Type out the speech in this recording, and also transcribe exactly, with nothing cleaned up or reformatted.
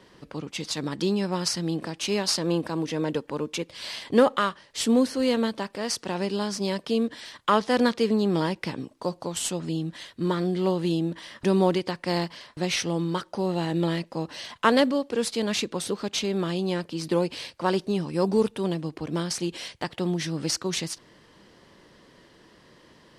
doporučit třeba dýňová semínka, chia semínka můžeme doporučit. No a smoothujeme také zpravidla s nějakým alternativním mlékem, kokosovým, mandlovým, do módy také vešlo makové mléko, anebo prostě naši posluchači mají nějaký zdroj kvalitního jogurtu nebo podmáslí, tak to můžou vyzkoušet.